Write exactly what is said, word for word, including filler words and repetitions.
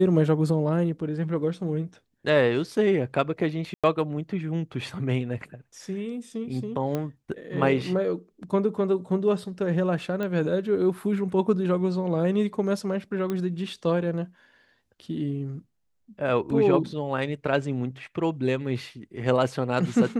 mas jogos online, por exemplo, eu gosto muito. É, eu sei, acaba que a gente joga muito juntos também, né, cara? Sim, sim, sim. Então, É, mas mas eu- quando, quando, quando o assunto é relaxar, na verdade, eu, eu fujo um pouco dos jogos online e começo mais para jogos de, de história, né? Que, é, os pô, jogos online trazem muitos problemas relacionados a